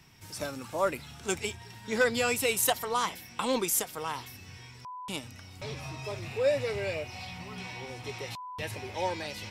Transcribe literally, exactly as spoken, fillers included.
was having a party. Look, he, you heard him yell, he said he's set for life. I won't be set for life. Him. Hey, some fucking quiz over there. We're gonna get that shit. That's gonna be our mansion.